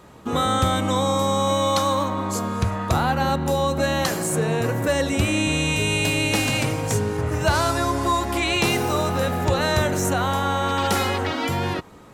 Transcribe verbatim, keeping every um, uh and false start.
Manos para poder ser feliz. Dame un poquito de fuerza.